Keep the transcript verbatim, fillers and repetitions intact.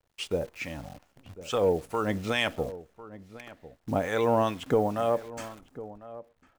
that channel. So for an example, my ailerons going up,